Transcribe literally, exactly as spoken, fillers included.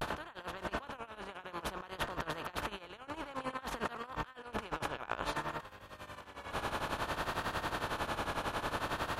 Los veinticuatro grados llegaremos en varios puntos de Castilla y León y de mínimas en torno a los diez grados.